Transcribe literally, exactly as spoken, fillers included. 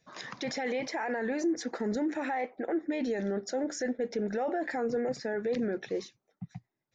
Detaillierte Analysen zu Konsumverhalten und Mediennutzung sind mit dem Global Consumer Survey möglich.